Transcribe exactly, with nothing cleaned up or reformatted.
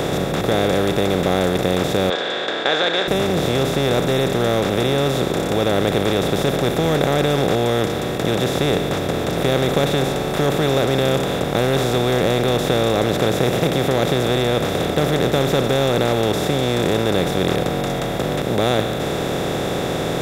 grab everything and buy everything. So as I get things, you'll see it updated throughout videos, whether I make a video specifically for an item or you'll just see it. If you have any questions, feel free to let me know. I know this is a weird angle, so I'm just going to say thank you for watching this video. Don't forget to thumbs up bell, and I will see you in the next video. Bye.